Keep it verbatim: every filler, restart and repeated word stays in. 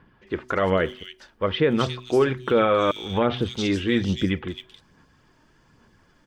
в кровати. Вообще, насколько ваша с ней жизнь переплетена?